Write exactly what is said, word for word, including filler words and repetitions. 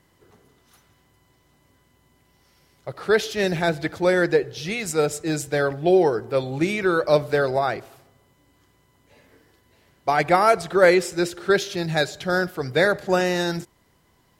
A Christian has declared that Jesus is their Lord, the leader of their life. By God's grace, this Christian has turned from their plans